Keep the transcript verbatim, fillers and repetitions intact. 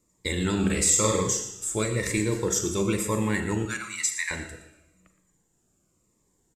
El nombre Soros fue elegido por su doble forma en húngaro y esperanto.